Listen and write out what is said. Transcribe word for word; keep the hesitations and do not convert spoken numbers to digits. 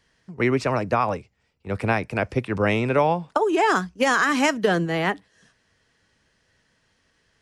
Where you reach out, like, Dolly, you know, can I can I pick your brain at all? Oh, yeah. Yeah, I have done that.